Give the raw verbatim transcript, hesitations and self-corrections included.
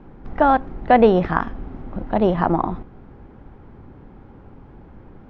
ก็ก็ดีค่ะก็ดีค่ะหมอ